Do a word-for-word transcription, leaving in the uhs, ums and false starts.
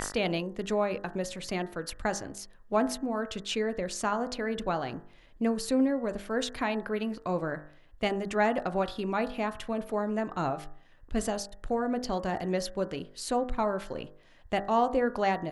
notwithstanding the joy of Mister Sanford's presence, once more to cheer their solitary dwelling, no sooner were the first kind greetings over than the dread of what he might have to inform them of possessed poor Matilda and Miss Woodley so powerfully that all their gladness